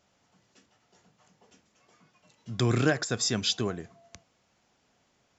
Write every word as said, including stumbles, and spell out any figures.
дурак совсем что ли